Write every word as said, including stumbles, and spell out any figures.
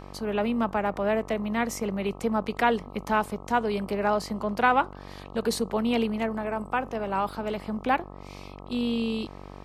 sobre la misma para poder determinar si el meristema apical estaba afectado y en qué grado se encontraba, lo que suponía eliminar una gran parte de la hoja del ejemplar. Y